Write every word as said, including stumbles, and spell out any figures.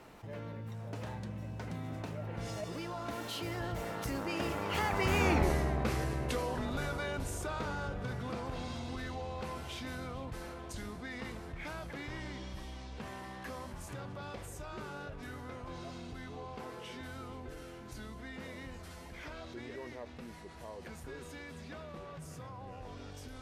We want you to be happy. Don't live inside the gloom. We want you to be happy. Come step outside your room. We want you to be happy. You don't have to use the power. 'Cause this is your song.